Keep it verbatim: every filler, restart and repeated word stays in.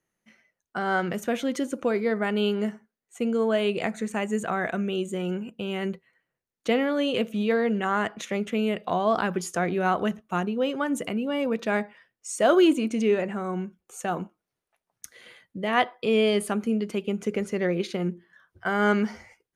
um, especially to support your running. Single leg exercises are amazing, and generally, if you're not strength training at all, I would start you out with body weight ones anyway, which are so easy to do at home. So that is something to take into consideration. Um,